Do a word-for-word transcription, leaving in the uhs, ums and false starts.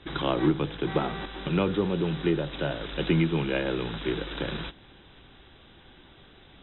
called River to the Bank. And no drummer don't play that style. I think it's only I alone play that kind.